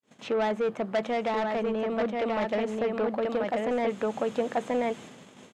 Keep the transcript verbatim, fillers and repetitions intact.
cewa zai tabbatar da hakan ne muddin majalisar dokokin ƙasar dokokin ƙasar